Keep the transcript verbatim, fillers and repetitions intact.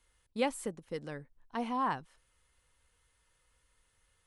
"Yes," said the fiddler, "I have."